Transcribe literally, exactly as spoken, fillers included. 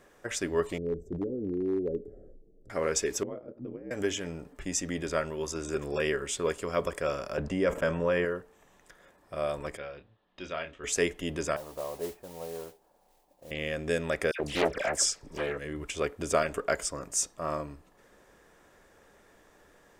actually working with, to the only rule, like, how would I say it? So the way I envision P C B design rules is in layers. So like you'll have like a, a D F M layer, um, like a design for safety, design for validation layer, and then like a X layer maybe, which is like design for excellence. Um,